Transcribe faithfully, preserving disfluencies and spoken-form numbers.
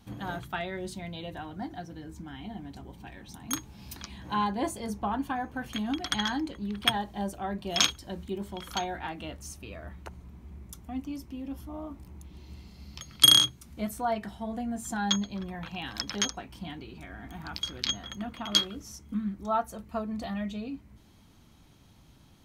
Uh, fire is your native element, as it is mine. I'm a double fire sign. Uh, this is Bonfire Perfume, and you get as our gift a beautiful fire agate sphere. Aren't these beautiful? It's like holding the sun in your hand. They look like candy here, I have to admit. No calories. Mm, lots of potent energy.